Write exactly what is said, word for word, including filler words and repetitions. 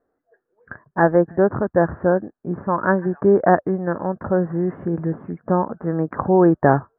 Avec d'autres personnes, ils sont invités à une entrevue chez le sultan du Micro-État.